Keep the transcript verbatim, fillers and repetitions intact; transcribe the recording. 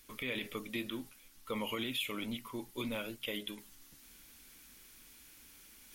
développé à l'époque d'Edo comme relais sur le Nikkō Onari Kaidō.